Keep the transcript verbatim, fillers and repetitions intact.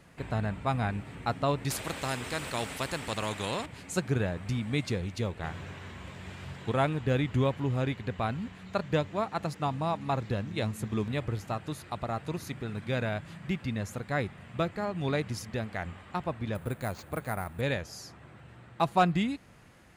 ketahanan pangan atau Dispertahankan Kabupaten Ponorogo segera di meja hijaukan. Kurang dari dua puluh hari ke depan, terdakwa atas nama Mardan yang sebelumnya berstatus aparatur sipil negara di dinas terkait bakal mulai disidangkan apabila berkas perkara beres. Afandi